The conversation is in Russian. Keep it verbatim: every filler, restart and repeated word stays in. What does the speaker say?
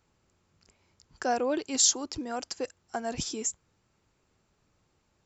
король и шут мертвый анархист